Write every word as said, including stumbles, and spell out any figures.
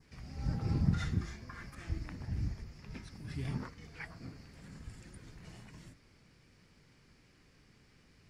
Scusi, eh.